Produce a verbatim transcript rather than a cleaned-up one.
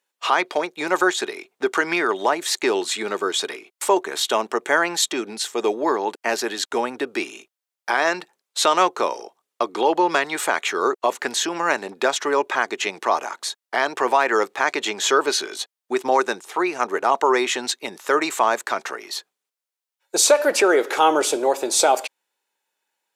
High Point University, the premier life skills university, focused on preparing students for the world as it is going to be. And Sonoco, a global manufacturer of consumer and industrial packaging products and provider of packaging services with more than three hundred operations in thirty-five countries. The Secretary of Commerce in North and South